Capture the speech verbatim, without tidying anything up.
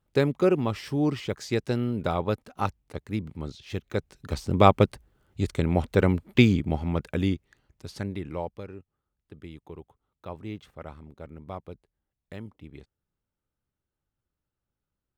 تٔمۍ کٔر مشہوٗر شخصیتن دعوت اتھ تقریبہِ منٛز شرکت گژھنہٕ باپتھ یِتھ کٔنۍ محترم ٹی محمد علی تہٕ سنڈی لاپر تہٕ بیٚیہِ کوٚرُکھ کوریج فراہم کرنہٕ باپتھ ایم ٹی وی یس۔